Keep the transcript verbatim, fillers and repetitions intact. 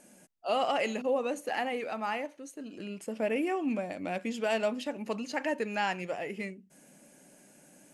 اه اه، اللي هو بس انا يبقى معايا فلوس ال- السفرية، وما ما فيش بقى، لو مش ه- مفضلش حاجة هتمنعني بقى يعني.